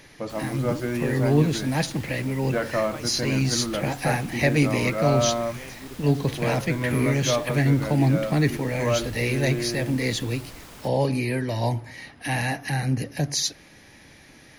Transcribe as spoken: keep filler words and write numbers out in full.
Pasamos hace diez años de, National Primary Road, de acabar de tener celulares um, heavy vehicles, local traffic, tourists, everything coming twenty-four hours a day, like seven days a week, all year long, uh, and it's